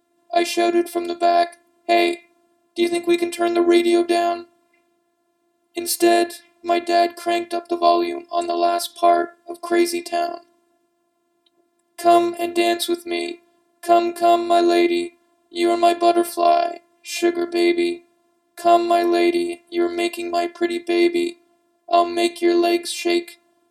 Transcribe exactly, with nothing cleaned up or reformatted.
I shouted from the back, "Hey, do you think we can turn the radio down?" Instead, my dad cranked up the volume on the last part of Crazy Town. "Come and dance with me. Come, come, my lady. You are my butterfly, sugar baby. Come, my lady, you're making my pretty baby. I'll make your legs shake.